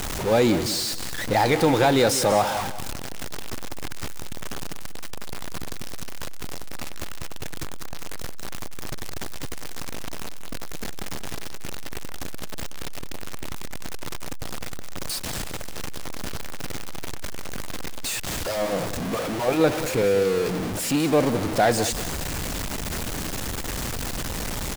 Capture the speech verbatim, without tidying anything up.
كويس، هي حاجتهم غالية الصراحة. بقول لك في برضه كنت عايز اشتري